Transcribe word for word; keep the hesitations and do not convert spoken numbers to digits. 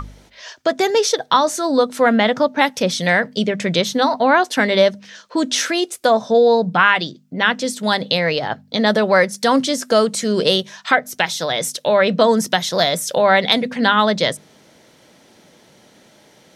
But then they should also look for a medical practitioner, either traditional or alternative, who treats the whole body, not just one area. In other words, don't just go to a heart specialist or a bone specialist or an endocrinologist.